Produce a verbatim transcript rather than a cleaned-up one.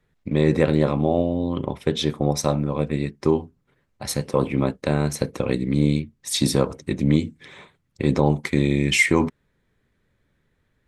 Mais dernièrement, en fait, j'ai commencé à me réveiller tôt, à sept heures du matin, sept heures trente, six heures trente. Et donc, euh, je suis